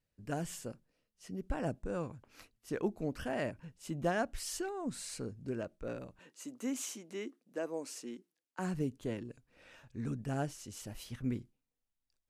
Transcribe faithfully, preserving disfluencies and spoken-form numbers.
Das, ce n'est pas la peur, c'est au contraire, c'est dans l'absence de la peur, c'est décider d'avancer avec elle. L'audace, c'est s'affirmer.